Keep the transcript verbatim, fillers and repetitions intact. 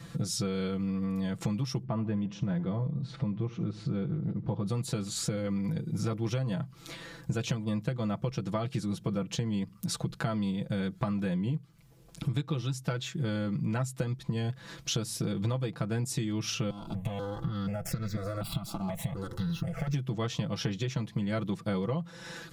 z funduszu pandemicznego, z funduszu, z, pochodzące z zadłużenia zaciągniętego na poczet walki z gospodarczymi skutkami pandemii, wykorzystać następnie przez, w nowej kadencji już do, na cele związane z transformacją energetyczną. Chodzi tu właśnie o sześćdziesiąt miliardów euro,